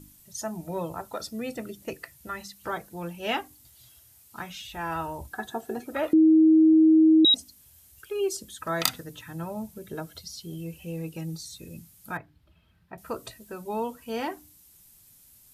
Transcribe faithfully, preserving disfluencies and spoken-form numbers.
some wool. I've got some reasonably thick, nice bright wool here. I shall cut off a little bit. Please subscribe to the channel. We'd love to see you here again soon. Right, I put the wool here